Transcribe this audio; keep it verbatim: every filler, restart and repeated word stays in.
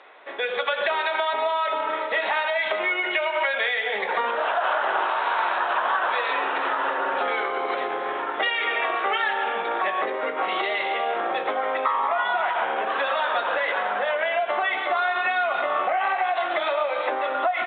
There's the vagina monologue. It had a huge opening.